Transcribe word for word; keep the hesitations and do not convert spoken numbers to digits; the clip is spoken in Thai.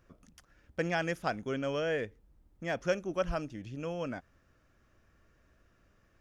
เป็นงานในฝันกูเลยนะเว้ยเนี่ยเพื่อนกูก็ทำอยู่ที่นู่นอ่ะ